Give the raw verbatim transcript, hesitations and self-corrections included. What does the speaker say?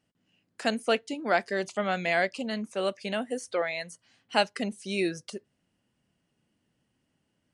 Conflicting records from American and Filipino historians have confused.